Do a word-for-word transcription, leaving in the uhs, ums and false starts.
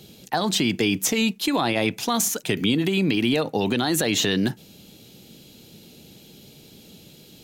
L G B T Q I A plus community media organisation.